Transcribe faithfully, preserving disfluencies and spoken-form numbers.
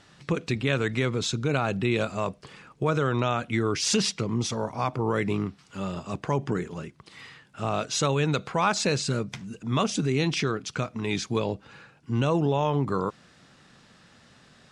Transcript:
put together give us a good idea of whether or not your systems are operating uh, appropriately. Uh, so in the process of most of the insurance companies will no longer